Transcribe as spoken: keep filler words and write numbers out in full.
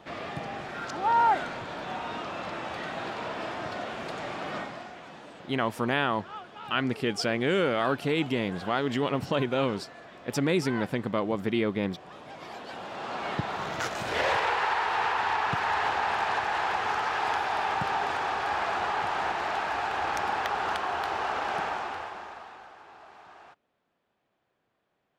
You know, for now, I'm the kid saying, ugh, arcade games, why would you want to play those? It's amazing to think about what video games...